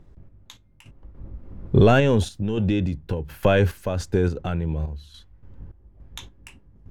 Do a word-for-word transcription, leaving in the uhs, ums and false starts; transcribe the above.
Lions no dey the top five fastest animals.